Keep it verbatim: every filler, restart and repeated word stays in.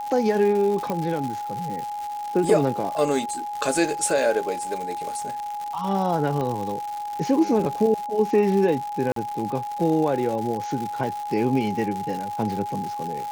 対やる感じなんですかね。それともなんか、あの、いつ、風さえあればいつでもできますね。ああ、なるほど、なるほど。それこそなんか高校生時代ってなると、学校終わりはもうすぐ帰って海に出るみたいな感じだったんですかね。